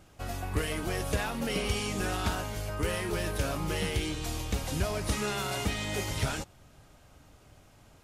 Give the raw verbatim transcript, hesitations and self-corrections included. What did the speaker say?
Great without me, not great without me. No, it's not the country.